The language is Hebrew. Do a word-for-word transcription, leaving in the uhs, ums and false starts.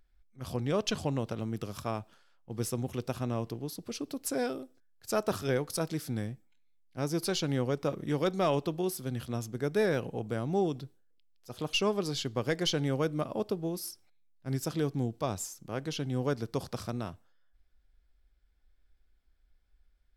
מכוניות שחונות על המדרכה, או בסמוך לתחנה האוטובוס, הוא פשוט עוצר קצת אחרי או קצת לפני, אז יוצא שאני יורד, יורד מהאוטובוס ונכנס בגדר או בעמוד. צריך לחשוב על זה שברגע שאני יורד מהאוטובוס, אני צריך להיות מאופס. ברגע שאני יורד לתוך תחנה,